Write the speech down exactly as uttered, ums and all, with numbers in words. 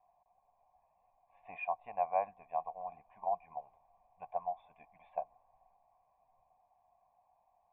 Ces chantiers navals deviendront les plus grands du monde, notamment ceux de Ulsan.